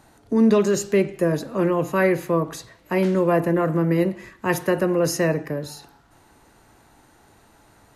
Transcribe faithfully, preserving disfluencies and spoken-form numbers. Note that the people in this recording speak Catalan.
Un dels aspectes on el Firefox ha innovat enormement ha estat amb les cerques.